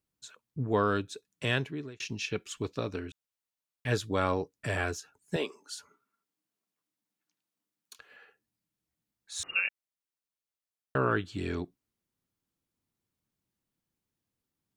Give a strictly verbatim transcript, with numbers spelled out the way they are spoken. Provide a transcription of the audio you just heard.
words, and relationships with others, as well as things. So, where are you